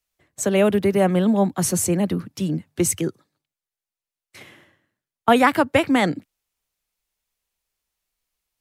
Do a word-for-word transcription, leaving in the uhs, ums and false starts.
Så laver du det der mellemrum, og så sender du din besked. Og Jakob Beckmann,